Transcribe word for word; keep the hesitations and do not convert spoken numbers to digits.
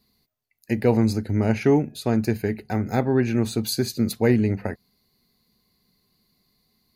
It governs the commercial, scientific and Aboriginal subsistence whaling practices.